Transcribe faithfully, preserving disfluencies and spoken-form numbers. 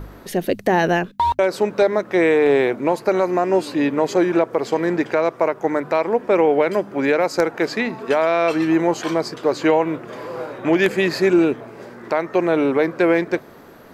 afectada. Es un tema que no está en las manos y no soy la persona indicada para comentarlo, pero bueno, pudiera ser que sí. Ya vivimos una situación muy difícil tanto en el veinte veinte